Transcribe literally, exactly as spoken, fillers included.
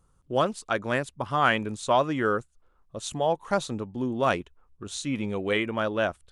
Once I glanced behind and saw the earth, a small crescent of blue light, receding away to my left.